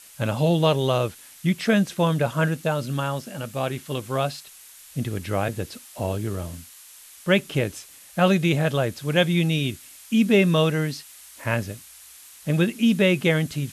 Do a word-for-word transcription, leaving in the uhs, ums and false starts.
and a whole lot of love, you transformed one hundred thousand miles and a body full of rust into a drive that's all your own. Brake kits, L E D headlights, whatever you need, eBay Motors has it. And with eBay Guaranteed